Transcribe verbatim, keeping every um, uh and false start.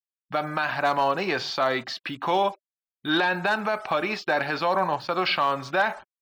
و محرمانه سایکس پیکو، لندن و پاریس در هزار و نهصد و شانزده